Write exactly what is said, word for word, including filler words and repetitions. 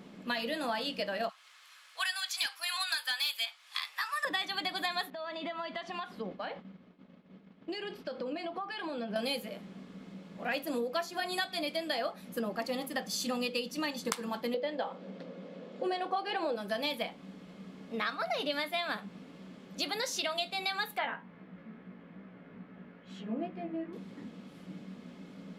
まあいるのはいいけどよ。俺のうちには食い物なんざねえぜ。あんなもの大丈夫でございます。どうにでもいたします。そうかい？寝るっつったっておめえのかけるもんなんざねえぜ。俺はいつもおかしわになって寝てんだよ。そのおかしわのやつだって広げて一枚にして車って寝てんだ。おめえのかけるもんなんざねえぜ。なものいりませんわ。自分の広げて寝ますから。広げて寝る？